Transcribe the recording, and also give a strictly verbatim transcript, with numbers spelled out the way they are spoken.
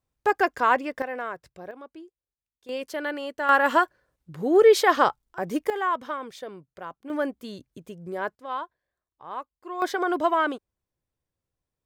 व्यापककार्यकरणात् परमपि केचन नेतारः भूरिशः अधिकलाभांशं प्राप्नुवन्ति इति ज्ञात्वा आक्रोशम् अनुभवामि।